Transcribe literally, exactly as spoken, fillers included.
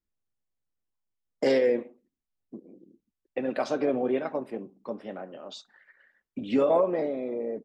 Eh, en el caso de que me muriera con cien, con cien años, yo me